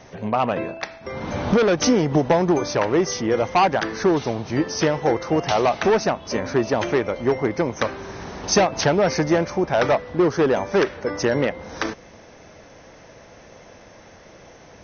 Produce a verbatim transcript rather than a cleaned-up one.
零八万元。为了进一步帮助小微企业的发展，税务总局先后出台了多项减税降费的优惠政策，像前段时间出台的六税两费的减免。